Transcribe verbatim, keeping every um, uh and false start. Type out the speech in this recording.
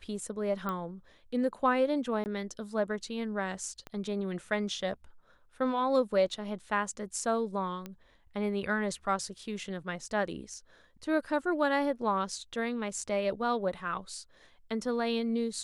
peaceably at home, in the quiet enjoyment of liberty and rest, and genuine friendship, from all of which I had fasted so long, and in the earnest prosecution of my studies, to recover what I had lost during my stay at Wellwood House, and to lay in new